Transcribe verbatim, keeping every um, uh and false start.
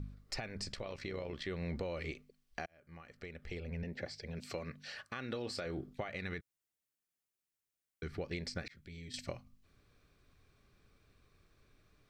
ten to twelve year old young boy uh, might have been appealing and interesting and fun, and also quite innovative of what the internet should be used for.